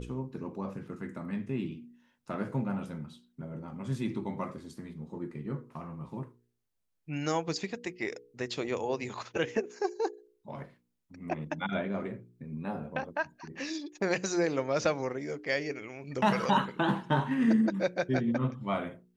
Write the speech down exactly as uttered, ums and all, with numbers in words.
hecho, te lo puede hacer perfectamente y tal vez con ganas de más, la verdad. No sé si tú compartes este mismo hobby que yo, a lo mejor. No, pues fíjate que, de hecho, yo odio correr. Joder, no hay nada, ¿eh, Gabriel? En nada. Vamos a decir. Se me hace de lo más aburrido que hay en el mundo, perdón. Sí, ¿no? Vale.